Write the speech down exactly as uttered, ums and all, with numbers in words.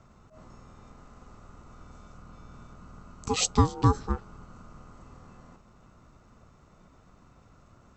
Ты что, сдохла?